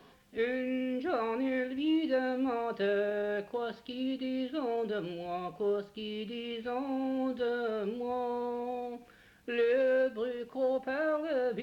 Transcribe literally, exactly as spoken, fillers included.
Une journée lui demande qu'est-ce qu'ils disent de moi, qu'est-ce qu'ils disent de moi. Le bruit qu'on parle